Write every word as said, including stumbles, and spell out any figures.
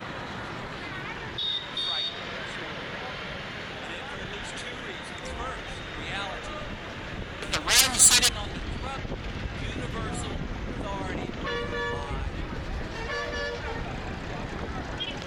Sitting on the truck, universal authority.